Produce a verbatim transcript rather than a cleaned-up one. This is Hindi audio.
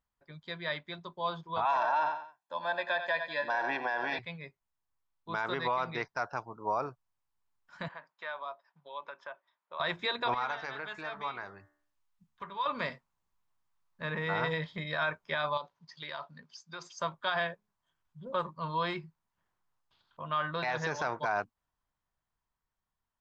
क्योंकि अभी आईपीएल तो पॉज हुआ हाँ पड़ा है। हाँ। तो मैंने कहा क्या किया मैं भी मैं भी देखेंगे, कुछ मैं तो भी बहुत देखेंगे। देखता था फुटबॉल। क्या बात है, बहुत अच्छा। तो आईपीएल का भी तुम्हारा मैं फेवरेट वैसे प्लेयर अभी कौन है अभी? फुटबॉल में, हाँ। अरे यार क्या बात पूछ ली आपने, जो सबका है, जो वही रोनाल्डो जो है कैसे वो सबका? बहुत।